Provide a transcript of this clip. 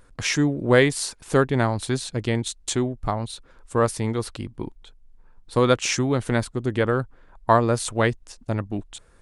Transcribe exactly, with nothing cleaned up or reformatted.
A shoe weighs thirteen ounces against two pounds for a single ski boot. So that shoe and finesse go together are less weight than a boot.